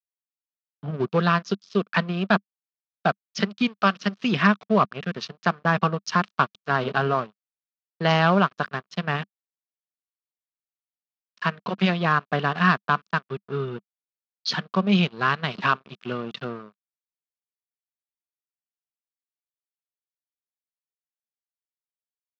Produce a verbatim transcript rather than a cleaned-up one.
โอ้โฮโบราณสุดๆอันนี้แบบแบบฉันกินตอนฉันสี่ถึงห้าขวบเนี่ยเธอแต่ฉันจำได้เพราะรสชาติฝังใจอร่อยแล้วหลังจากนั้นใช่ไหมฉันก็พยายามไปร้านอาหารตามสั่งอื่นๆฉันก็ไม่เห็นร้านไหนทำอีกเลยเธอ